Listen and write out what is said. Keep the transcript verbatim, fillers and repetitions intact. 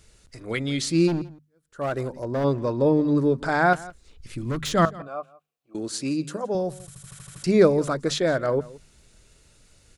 And when you see me trotting along the lone little path, if you look sharp enough, you will see trouble steals like a shadow.